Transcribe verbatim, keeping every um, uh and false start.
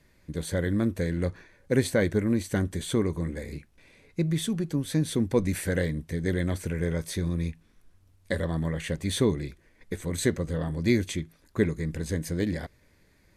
indossare il mantello, restai per un istante solo con lei. Ebbi subito un senso un po' differente delle nostre relazioni. Eravamo lasciati soli e forse potevamo dirci quello che in presenza degli altri